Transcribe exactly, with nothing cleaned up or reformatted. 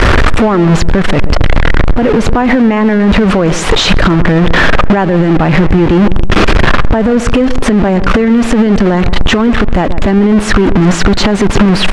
form was perfect, but it was by her manner and her voice that she conquered, rather than by her beauty. By those gifts and by a clearness of intellect, joined with that feminine sweetness which has its most